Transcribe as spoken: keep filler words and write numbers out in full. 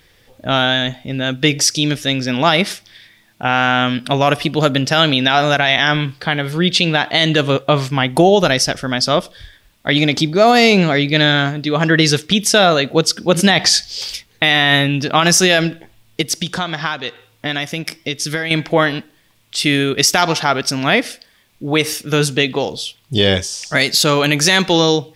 uh, in the big scheme of things in life. Um, a lot of people have been telling me, now that I am kind of reaching that end of, a, of my goal that I set for myself, are you going to keep going? Are you going to do one hundred days of pizza? Like what's, what's next? And honestly, I'm, it's become a habit. And I think it's very important to establish habits in life with those big goals. Yes. Right. So an example